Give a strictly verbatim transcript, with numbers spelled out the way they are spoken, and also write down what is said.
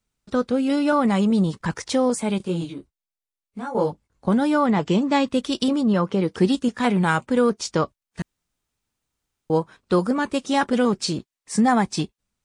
というような意味に拡張されている。なお、このような現代的意味におけるクリティカルなアプローチと、をドグマ的アプローチ、すなわち、